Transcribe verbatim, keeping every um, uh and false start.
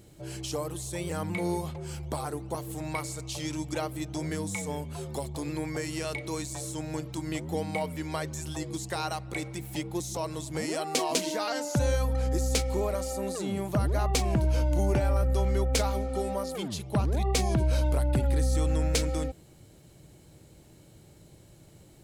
Choro sem amor, paro com a fumaça, tiro o grave do meu som. Corto no meia dois, isso muito me comove. Mas desligo os cara preta e fico só nos meia nove. Já é seu, esse coraçãozinho vagabundo. Por ela dou meu carro com umas vinte e quatro e tudo. Pra quem cresceu no mundo